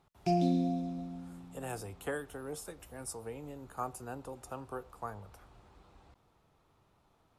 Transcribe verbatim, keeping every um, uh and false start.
It has a characteristic Transylvanian continental temperate climate.